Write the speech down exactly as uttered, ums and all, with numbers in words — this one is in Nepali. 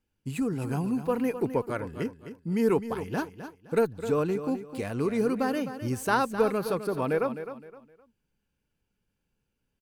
यो लगाउनु पर्ने उपकरणले मेरो पाइला र जलेको क्यालोरीहरूबारे हिसाब गर्न सक्छ भनेर